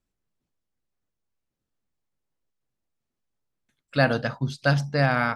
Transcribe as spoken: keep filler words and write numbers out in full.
Claro, te ajustaste a,